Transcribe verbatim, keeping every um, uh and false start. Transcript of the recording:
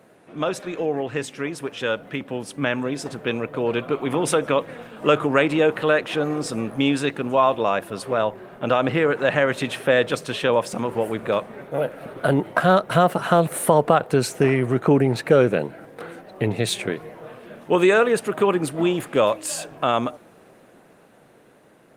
Mostly oral histories, which are people's memories that have been recorded, but we've also got local radio collections and music and wildlife as well. And I'm here at the Heritage Fair just to show off some of what we've got. Right. And how how how far back does the recordings go then, in history? Well, the earliest recordings we've got um,